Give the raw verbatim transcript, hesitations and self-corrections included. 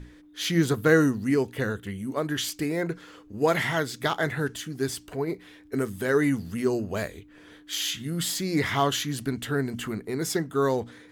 She is a very real character. You understand what has gotten her to this point in a very real way. You see how she's been turned into an innocent girl